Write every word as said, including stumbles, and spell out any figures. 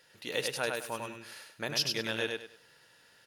die Echtheit von Menschen generell